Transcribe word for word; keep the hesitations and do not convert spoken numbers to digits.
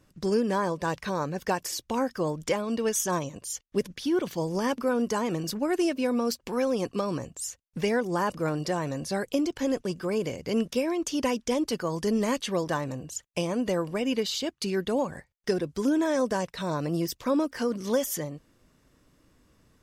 Blue Nile dot com have got sparkle down to a science with beautiful lab-grown diamonds worthy of your most brilliant moments. Their lab-grown diamonds are independently graded and guaranteed identical to natural diamonds, and they're ready to ship to your door. Go to Blue Nile dot com and use promo code LISTEN.